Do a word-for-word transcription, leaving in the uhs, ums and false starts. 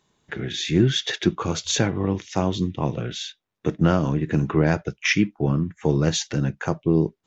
Used to cost several thousand dollars, but now you can grab a cheap one for less than a couple